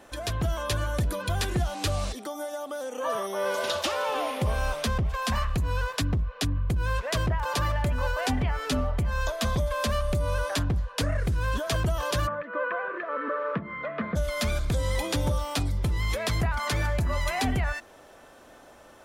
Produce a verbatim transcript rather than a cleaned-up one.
Yo estaba en la disco perreando y con ella me regué.